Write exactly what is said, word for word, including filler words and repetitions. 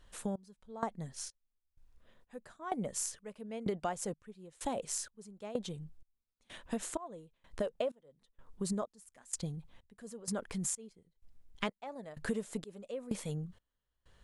forms of politeness. Her kindness, recommended by so pretty a face, was engaging. Her folly, though evident, was not disgusting, because it was not conceited, and Elinor could have forgiven everything